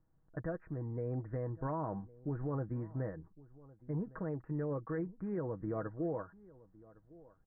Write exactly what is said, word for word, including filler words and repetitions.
A Dutchman named Van Braam was one of these men, and he claimed to know a great deal of the art of war.